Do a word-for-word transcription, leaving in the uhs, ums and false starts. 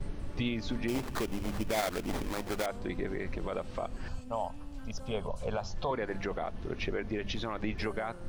ti suggerisco di limitarlo, di mezzo dato che, che vado a fare. No, ti spiego, è la storia del giocattolo, cioè per dire ci sono dei giocattoli